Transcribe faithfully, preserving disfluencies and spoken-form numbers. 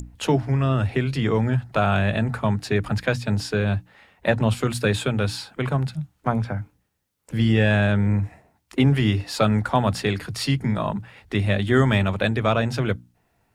to hundrede heldige unge, der ankom til Prins Christians atten-års fødselsdag i søndags. Velkommen til. Mange tak. Vi, øh, inden vi sådan kommer til kritikken om det her Euroman og hvordan det var derinde, så vil jeg